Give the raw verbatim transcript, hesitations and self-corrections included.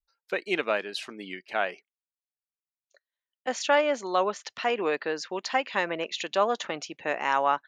for innovators from the U K. Australia's lowest paid workers will take home an extra one dollar twenty per hour